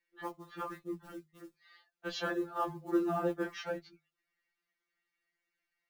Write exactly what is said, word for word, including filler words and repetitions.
Scheidung haben oder Nahe beim Scheiden.